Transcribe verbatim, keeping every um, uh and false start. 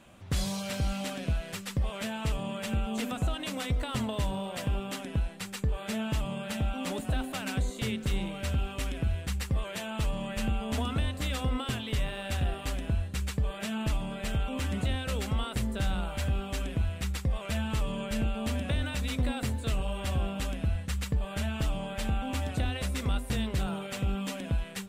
Jefferson Mwaikambo, Mustafa Rashidi, Mohamed Omali, Njeru Master, Benadi Castro, Charity Masenga.